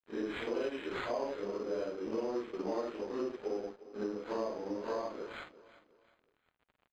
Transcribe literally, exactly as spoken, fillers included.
It's salacious also that ignores the marginal principle in the problem of profits.